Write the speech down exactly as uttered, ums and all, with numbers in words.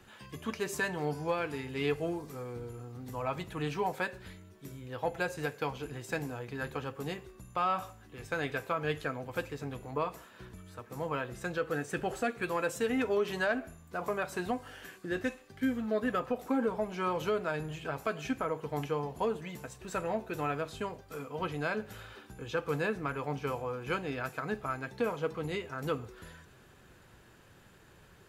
Et toutes les scènes où on voit les, les héros euh, dans leur vie de tous les jours, en fait, ils remplacent les, acteurs, les scènes avec les acteurs japonais par les scènes avec les acteurs américains. Donc en fait, les scènes de combat, tout simplement, voilà, les scènes japonaises. C'est pour ça que dans la série originale, la première saison, vous avez peut-être pu vous demander ben, pourquoi le ranger jaune a, une, a pas de jupe alors que le ranger rose, lui, ben, c'est tout simplement que dans la version euh, originale euh, japonaise, ben, le ranger jaune est incarné par un acteur japonais, un homme.